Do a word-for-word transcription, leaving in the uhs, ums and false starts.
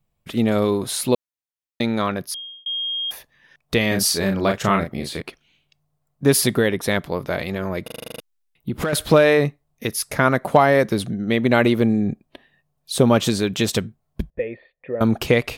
you know, slowing on its dance and electronic music. This is a great example of that, you know, like you press play, it's kind of quiet. There's maybe not even so much as a, just a bass drum kick